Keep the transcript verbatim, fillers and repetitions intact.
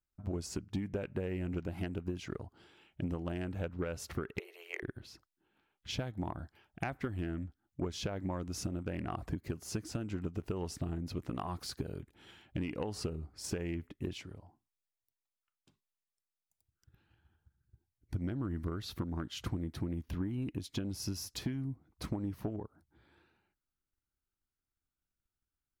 was subdued that day under the hand of Israel, and the land had rest for eighty years. Shagmar. After him was Shagmar the son of Anath, who killed six hundred of the Philistines with an ox goad, and he also saved Israel. The memory verse for March twenty twenty-three is Genesis two twenty-four.